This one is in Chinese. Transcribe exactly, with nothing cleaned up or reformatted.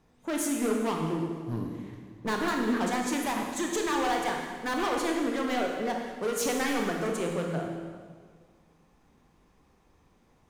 会是冤枉路。嗯，哪怕你好像现在就就拿我来讲，哪怕我现在根本就没有，人家我的前男友们都结婚了，